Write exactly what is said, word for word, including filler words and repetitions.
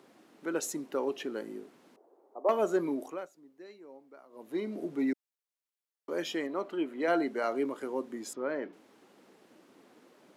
ולסמטאות של העיר. הבר הזה מאוכלס מדי יום בערבים וביהודים, שאינו טריוויאלי בערים אחרות בישראל.